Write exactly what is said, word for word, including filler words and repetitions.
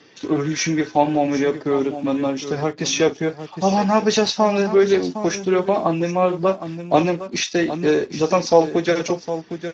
Ölmüşüm bir falan muamele yapıyor öğretmenler, işte herkes şey yapıyor. Ama ne yapacağız falan diye böyle koşturuyor falan. Annemi aradılar. Annem işte e, zaten sağlık ocağı çok